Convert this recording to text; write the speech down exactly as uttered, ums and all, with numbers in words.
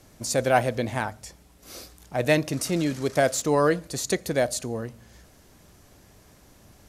and said that I had been hacked. I then continued with that story, to stick to that story.